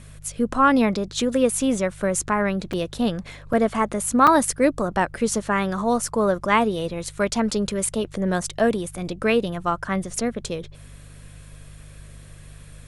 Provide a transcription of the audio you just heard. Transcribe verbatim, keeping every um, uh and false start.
who poniarded Julius Caesar for aspiring to be a king, would have had the smallest scruple about crucifying a whole school of gladiators for attempting to escape from the most odious and degrading of all kinds of servitude.